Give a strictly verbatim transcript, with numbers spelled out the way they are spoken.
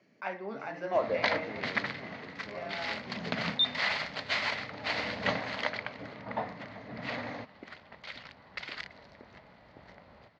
I don't This is not that hard understand. to, to Yeah. understand this.